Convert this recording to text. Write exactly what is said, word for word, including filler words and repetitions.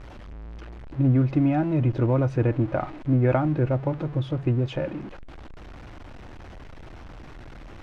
Negli ultimi anni ritrovò la serenità, migliorando il rapporto con sua figlia Cheryl.